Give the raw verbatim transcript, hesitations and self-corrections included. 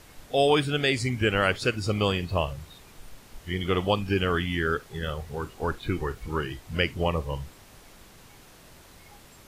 Always an amazing dinner. I've said this a million times. You're going to go to one dinner a year, you know, or or two or three. Make one of them.